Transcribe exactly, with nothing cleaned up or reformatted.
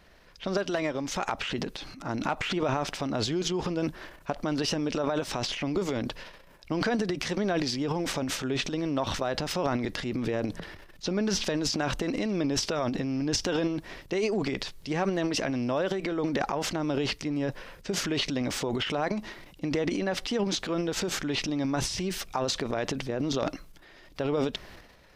schon seit längerem verabschiedet. An Abschiebehaft von Asylsuchenden hat man sich ja mittlerweile fast schon gewöhnt. Nun könnte die Kriminalisierung von Flüchtlingen noch weiter vorangetrieben werden. Zumindest wenn es nach den Innenminister und Innenministerinnen der E U geht. Die haben nämlich eine Neuregelung der Aufnahmerichtlinie für Flüchtlinge vorgeschlagen, in der die Inhaftierungsgründe für Flüchtlinge massiv ausgeweitet werden sollen. Darüber wird